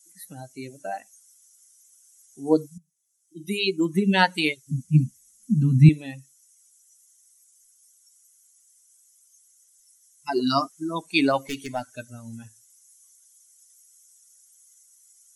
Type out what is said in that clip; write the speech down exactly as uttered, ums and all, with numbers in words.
किसमें आती है पता है? वो दूधी दूधी में आती है, दूधी दूधी में। लो, लौकी लौकी की बात कर रहा हूँ मैं।